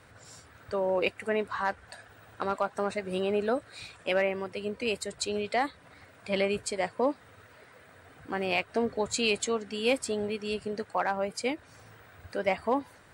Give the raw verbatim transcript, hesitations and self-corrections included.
তো একটুখানি ভাত আমার কর্তামশাই ভেঙে নিল। এবার এর মধ্যে কিন্তু এঁচোড় চিংড়িটা ঢেলে দিচ্ছে। দেখো মানে একদম কচি এঁচোড় দিয়ে চিংড়ি দিয়ে কিন্তু করা হয়েছে। তো দেখো